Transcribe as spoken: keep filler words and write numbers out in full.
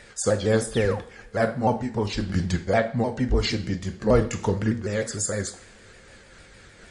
suggested that more people should be de- that more people should be deployed to complete the exercise.